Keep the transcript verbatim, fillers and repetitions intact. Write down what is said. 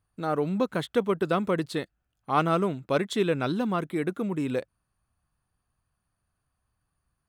நான் ரொம்ப கஷ்டப்பட்டு தான் படிச்சேன், ஆனாலும் பரீட்சைல நல்ல மார்க் எடுக்க முடியல.